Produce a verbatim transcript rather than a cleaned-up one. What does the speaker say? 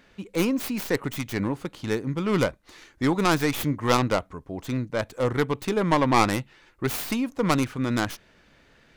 The A N C Secretary-General Fikile Mbalula. The organisation ground up reporting that Rebothile Malomane received the money from the National